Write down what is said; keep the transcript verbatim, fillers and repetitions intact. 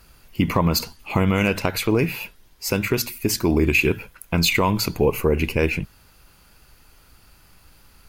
He promised homeowner tax relief, centrist fiscal leadership, and strong support for education.